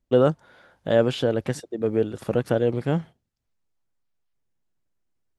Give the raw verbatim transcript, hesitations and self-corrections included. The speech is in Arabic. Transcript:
ده. آه يا باشا، لا كاسا دي بابيل اتفرجت عليه قبل كده؟